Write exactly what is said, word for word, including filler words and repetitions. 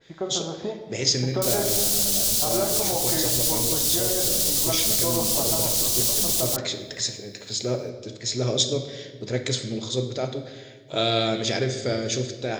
y cosas así. بحيث إن أنت Entonces, hablar أنت como تاخد que صاحبك por عنده cuestiones اختصاص igual تخش مكان todos pasamos por procesos المفروض tan تكسف تكسف لها تفكس لها أصلا وتركز في الملخصات بتاعته. آه مش عارف، آه، شفت